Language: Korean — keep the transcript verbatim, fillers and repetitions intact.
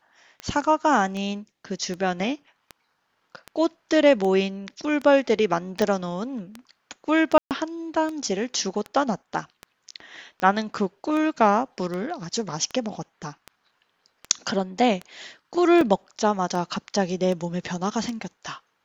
사과가 아닌 그 주변에 꽃들에 모인 꿀벌들이 만들어 놓은 꿀벌 한 단지를 주고 떠났다. 나는 그 꿀과 물을 아주 맛있게 먹었다. 그런데 꿀을 먹자마자 갑자기 내 몸에 변화가 생겼다.